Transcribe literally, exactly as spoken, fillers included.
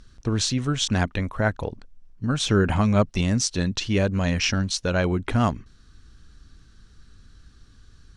The receiver snapped and crackled. Mercer had hung up the instant he had my assurance that I would come.